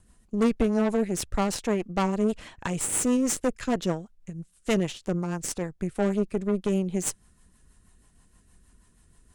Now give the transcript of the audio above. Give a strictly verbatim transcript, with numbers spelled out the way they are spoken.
Leaping over his prostrate body, I seized the cudgel and finished the monster before he could regain his